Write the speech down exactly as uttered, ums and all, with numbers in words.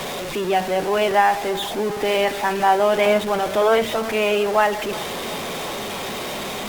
sillas de ruedas, scooters, andadores, bueno, todo eso que igual que